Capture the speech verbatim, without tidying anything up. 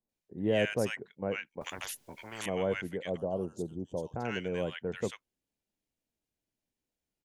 Yeah, yeah it's, it's like, like my, my, my, my wife, we get our daughters go to the beach all the time, and they're like, they're so